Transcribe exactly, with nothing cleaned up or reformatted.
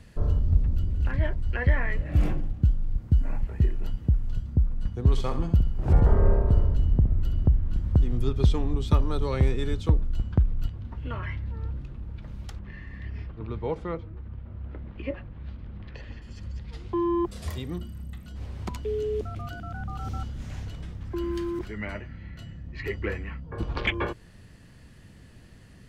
Nå, det, nå, det har jeg ikke. Ja, for helvede. Hvem er du sammen med? Jamen, ved personen, du er sammen med, at du har ringet et et to? Nej. Er du blevet bortført? Ja. Iben? Hvem er det? I skal ikke blande jer.